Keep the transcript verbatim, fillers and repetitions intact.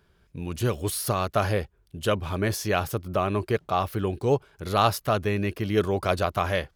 مجھے غصہ آتا ہے جب ہمیں سیاست دانوں کے قافلوں کو راستہ دینے کے لیے روکا جاتا ہے۔